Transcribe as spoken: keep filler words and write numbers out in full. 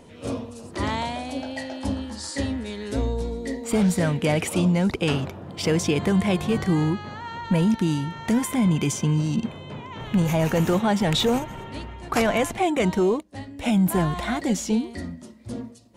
Samsung Galaxy Note 八手写动态贴图，每一笔都算你的心意。你还有更多话想说？快用 S Pen 梗图 pen 走他的心。